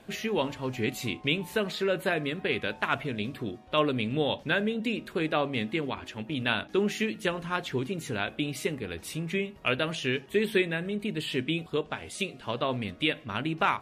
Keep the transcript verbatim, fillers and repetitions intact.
师王朝崛起，明丧失了在缅北的大片领土。到了明末，南明帝退到缅甸瓦城避难，东须将他囚禁起来，并献给了清军。而当时追随南明帝的士兵和百姓逃到缅甸麻利坝，